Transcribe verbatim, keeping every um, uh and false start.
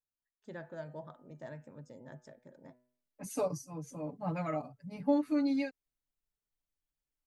気楽なご飯みたいな気持ちになっちゃうけどね。そうそうそう。まあだから、日本風に言う